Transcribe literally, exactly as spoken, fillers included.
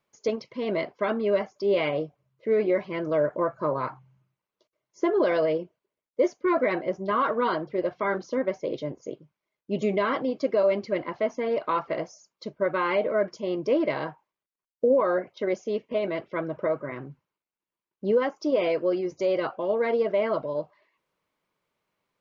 distinct payment from U S D A through your handler or co-op. Similarly, this program is not run through the Farm Service Agency. You do not need to go into an F S A office to provide or obtain data or to receive payment from the program. U S D A will use data already available